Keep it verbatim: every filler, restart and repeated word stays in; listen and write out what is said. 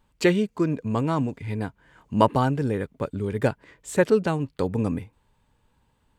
ꯆꯍꯤ ꯀꯨꯟ ꯃꯉꯥꯃꯨꯛ ꯍꯦꯟꯅ ꯃꯄꯥꯟꯗ ꯂꯩꯔꯛꯄ ꯂꯣꯏꯔꯒ ꯁꯦꯇꯜ ꯗꯥꯎꯟ ꯇꯧꯕ ꯉꯝꯃꯦ꯫